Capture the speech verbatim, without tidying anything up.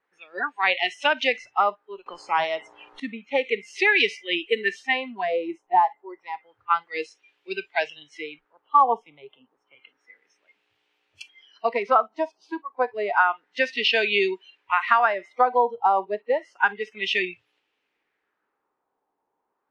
right, as subjects of political science to be taken seriously in the same ways that, for example, Congress or the presidency or policymaking is taken seriously. Okay, so just super quickly, um, just to show you uh, how I have struggled uh, with this, I'm just going to show you